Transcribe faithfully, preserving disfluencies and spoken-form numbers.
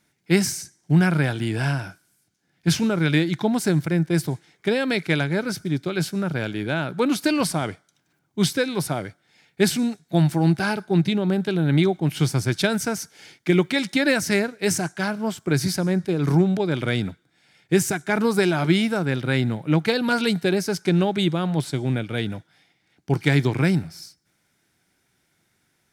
Es una realidad. Es una realidad. ¿Y cómo se enfrenta esto? Créame que la guerra espiritual es una realidad. Bueno, usted lo sabe. Usted lo sabe. Es un confrontar continuamente al enemigo con sus acechanzas, que lo que él quiere hacer es sacarnos precisamente del rumbo del reino. Es sacarnos de la vida del reino. Lo que a él más le interesa es que no vivamos según el reino, porque hay dos reinos.